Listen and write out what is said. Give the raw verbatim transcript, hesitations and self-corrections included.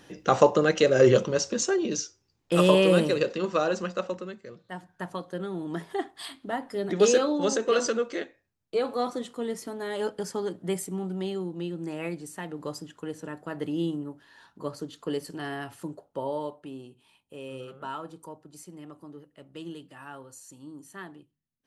Tá faltando aquela, aí já começa a pensar nisso. Tá faltando aquela, É, já tenho várias, mas tá faltando aquela. tá, tá faltando uma. Bacana. E você, você Eu, eu, coleciona o quê? eu gosto de colecionar. Eu, eu sou desse mundo meio, meio nerd, sabe? Eu gosto de colecionar quadrinho, gosto de colecionar Funko Pop, é, Aham. balde, copo de cinema quando é bem legal, assim, sabe?